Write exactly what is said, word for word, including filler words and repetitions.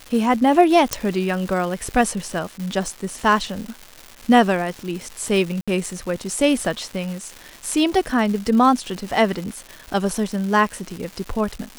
He had never yet heard a young girl express herself in just this fashion. Never, at least, save in cases where to say such things seemed a kind of demonstrative evidence of a certain laxity of deportment.